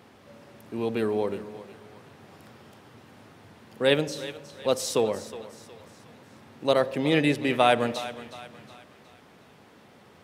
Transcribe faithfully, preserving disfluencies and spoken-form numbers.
You will be rewarded. Ravens, let's soar. Let our communities be vibrant.